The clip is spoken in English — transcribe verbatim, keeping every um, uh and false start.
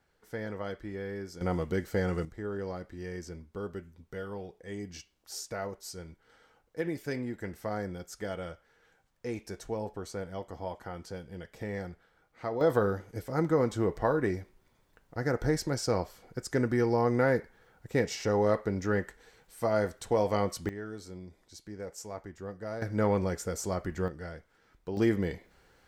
fan of I P As, and I'm a big fan of Imperial I P As and bourbon barrel aged stouts and anything you can find that's got a eight to twelve percent alcohol content in a can. However, if I'm going to a party, I got to pace myself. It's going to be a long night. I can't show up and drink five twelve ounce beers and just be that sloppy drunk guy. No one likes that sloppy drunk guy. Believe me,